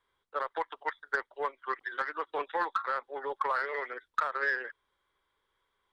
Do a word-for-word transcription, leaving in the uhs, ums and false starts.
raportul Curții de Conturi vis-a-vis de controlul care a avut loc la Euronext, care